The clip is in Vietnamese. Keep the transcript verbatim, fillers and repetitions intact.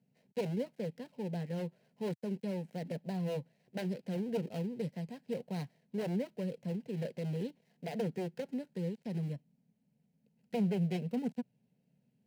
Chuyển nước về các hồ Bà Râu, hồ Sông Châu và đập Ba Hồ bằng hệ thống đường ống để khai thác hiệu quả nguồn nước của hệ thống thủy lợi Tân Mỹ đã đầu tư cấp nước tưới cho nông nghiệp. Tỉnh Bình Định có một